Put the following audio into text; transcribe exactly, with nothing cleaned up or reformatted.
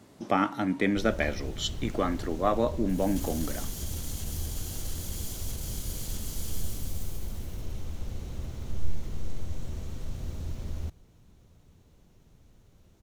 Pa en temps de pèsols i quan trobava un bon congre.